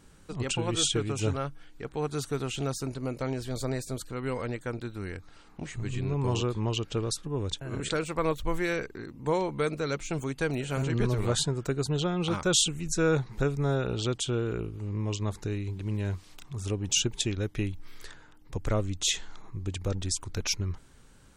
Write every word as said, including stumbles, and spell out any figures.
Ja pochodzę, z Świętoszyna, ja pochodzę z Świętoszyna, sentymentalnie związany jestem z Krakowią, a nie kandyduję. Musi być inny No może, może trzeba spróbować. Myślałem, że pan odpowie, bo będę lepszym wójtem niż Andrzej Pietruch. No właśnie do tego zmierzałem, że a. też widzę pewne rzeczy można w tej gminie zrobić szybciej, lepiej, poprawić, być bardziej skutecznym.